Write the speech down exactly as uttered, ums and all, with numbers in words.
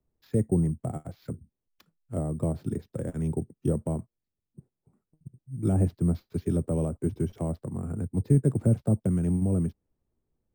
sekunnin päässä ää, Gaslista ja niin kuin jopa lähestymässä sillä tavalla, että pystyisi haastamaan hänet. Mutta sitten kun Verstappen meni molemmista